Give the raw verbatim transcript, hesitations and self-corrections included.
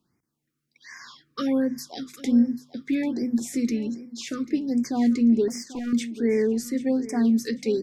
Arabs often appeared in the city, shopping and chanting their staunch prayers several times a day.